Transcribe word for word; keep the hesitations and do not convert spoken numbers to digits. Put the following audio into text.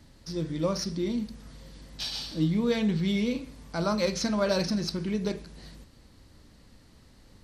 the velocity u and v along x and y direction respectively. The